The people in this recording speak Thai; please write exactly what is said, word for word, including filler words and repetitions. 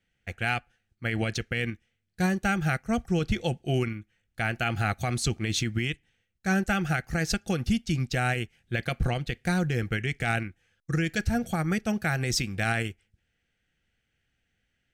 นะครับไม่ว่าจะเป็นการตามหาครอบครัวที่อบอุ่นการตามหาความสุขในชีวิตการตามหาใครสักคนที่จริงใจและก็พร้อมจะก้าวเดินไปด้วยกันหรือกระทั่งความไม่ต้องการในสิ่งใด